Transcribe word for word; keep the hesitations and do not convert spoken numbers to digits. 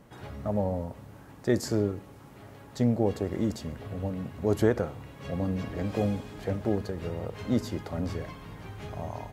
那么这次经过这个疫情，我们我觉得我们员工全部这个一起团结啊。